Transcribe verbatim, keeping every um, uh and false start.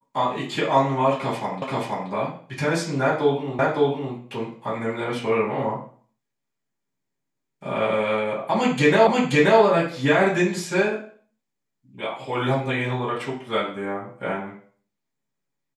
iki an var kafamda. kafamda. Bir tanesinin nerede olduğunu, nerede olduğunu unuttum. Annemlere sorarım ama. Ee, ama genel ama genel olarak yer denirse ya Hollanda genel olarak çok güzeldi ya. Yani